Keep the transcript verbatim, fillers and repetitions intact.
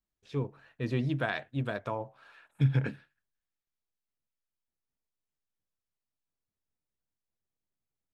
就也就一百一百刀。